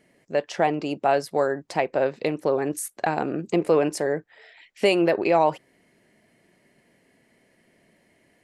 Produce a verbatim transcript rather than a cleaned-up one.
the trendy buzzword type of influence, um, influencer thing that we all